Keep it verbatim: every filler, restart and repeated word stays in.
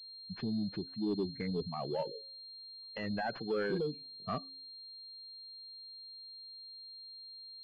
continue to fuel this game with my wallet. And that's where, huh?